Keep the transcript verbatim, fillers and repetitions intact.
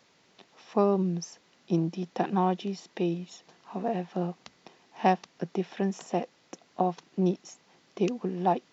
firms in the technology space however have A different set of needs they would like